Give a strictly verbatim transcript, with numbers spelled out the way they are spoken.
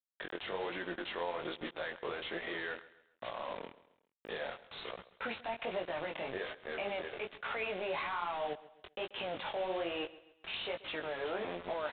control what you can control and just be thankful that you're here. Um, yeah. So. Perspective is everything. Yeah. It, and it's, yeah. it's crazy how it can totally shift your mood mm-hmm. or